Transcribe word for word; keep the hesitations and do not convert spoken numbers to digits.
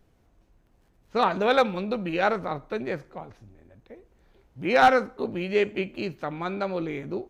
so అందువల్ల ముందు BRS అర్థం చేసుకోవాల్సింది ఏంటంటే బీఆర్ఎస్కు బీజేపీకి సంబంధము లేదు,